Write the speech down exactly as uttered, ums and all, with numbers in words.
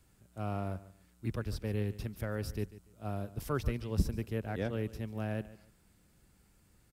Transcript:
Uh, we participated. Tim Ferriss did uh, the first AngelList Syndicate, actually, yeah. Tim led.